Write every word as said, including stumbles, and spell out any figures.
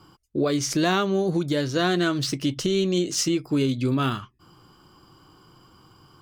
Waislamu hujazana msikitini siku ya Ijumaa.